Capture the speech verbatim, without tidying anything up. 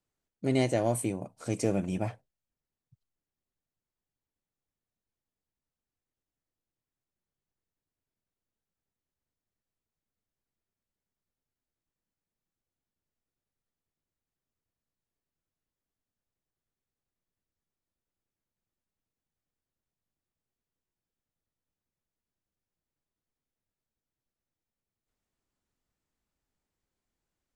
ไม่แน่ใจว่าฟิลอะเคยเจอแบบนี้ปะ